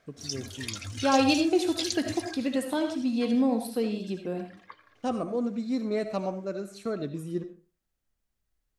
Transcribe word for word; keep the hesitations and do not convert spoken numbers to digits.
Ya yirmi beş otuz da çok gibi de sanki bir yirmi olsa iyi gibi. Tamam, onu bir yirmiye tamamlarız. Şöyle biz yirmi